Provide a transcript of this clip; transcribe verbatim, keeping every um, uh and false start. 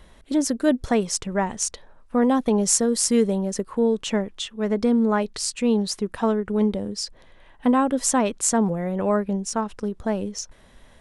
It is a good place to rest, for nothing is so soothing as a cool church where the dim light streams through colored windows, and out of sight somewhere an organ softly plays.